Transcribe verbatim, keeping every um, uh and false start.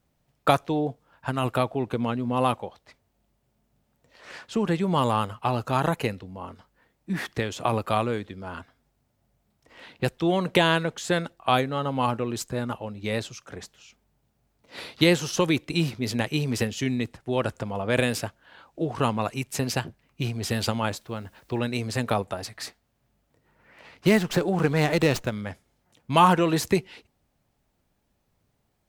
katuu, hän alkaa kulkemaan Jumalaa kohti. Suhde Jumalaan alkaa rakentumaan, yhteys alkaa löytymään. Ja tuon käännöksen ainoana mahdollistajana on Jeesus Kristus. Jeesus sovitti ihmisenä ihmisen synnit vuodattamalla verensä, uhraamalla itsensä ihmiseen samaistuen, tullen ihmisen kaltaiseksi. Jeesuksen uhri meidän edestämme mahdollisti